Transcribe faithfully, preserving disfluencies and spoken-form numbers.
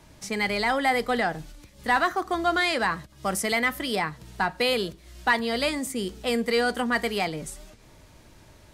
Llenar el aula de color. Trabajos con goma eva, porcelana fría, papel, pañolensi, entre otros materiales.